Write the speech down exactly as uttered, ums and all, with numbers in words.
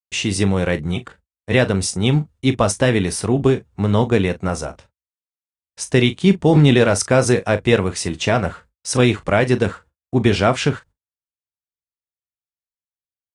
зимой родник, рядом с ним и поставили срубы много лет назад. Старики помнили рассказы о первых сельчанах, своих прадедах, убежавших